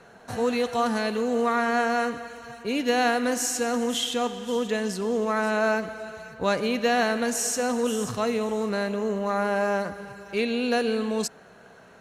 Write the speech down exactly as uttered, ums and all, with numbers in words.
خلق هلوعا إذا مسه الشر جزوعا وإذا مسه الخير منوعا إلا المصلين